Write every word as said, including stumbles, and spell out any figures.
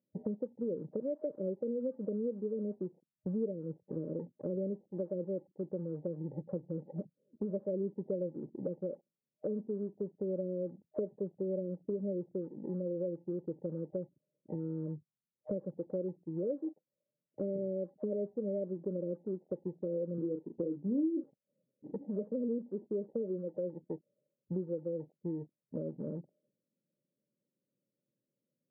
A konstruuje internet a internet je da nije bilo nekih viralnih stvari, ali oni su da kaže putem mozga kako može i zahvaljujući televiziji. Dakle, M T V kulture, set kulture, filmovi su imali veliki utjecaj na to kako se koristi jezik. Pa recimo ja bih generaciju X pisao jednom jeziku to je dnji, zahvaljujući svijetovima koji su bizodorski, ne znam,